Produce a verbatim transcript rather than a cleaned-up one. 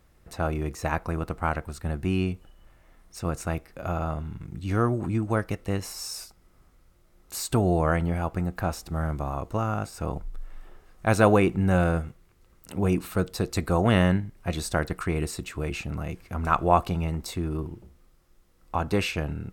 tell you exactly what the product was going to be. So it's like um, you're you work at this store and you're helping a customer and blah, blah, blah. So as I wait in the wait for to, to go in, I just start to create a situation like I'm not walking into audition